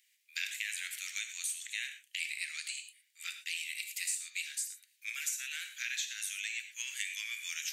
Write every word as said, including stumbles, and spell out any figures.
برخی از رفتارهای پاسخگر غیر ارادی و غیر اکتسابی هستند. مثلا پرش عضله پا هنگام وارد